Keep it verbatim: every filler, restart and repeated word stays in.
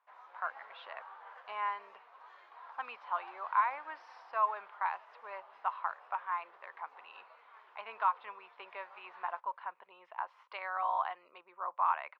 partnership. And let me tell you, I was so impressed with the heart behind their company. I think often we think of these medical companies as sterile and maybe robotic,